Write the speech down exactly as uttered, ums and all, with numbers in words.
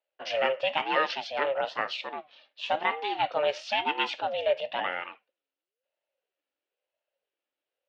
Nell'antica diocesi anglosassone sopravvive come sede vescovile titolare.